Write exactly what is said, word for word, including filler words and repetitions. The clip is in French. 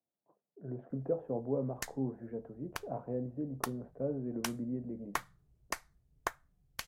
Le sculpteur sur bois Marko Vujatović a réalisé l'iconostase et le mobilier de l'église.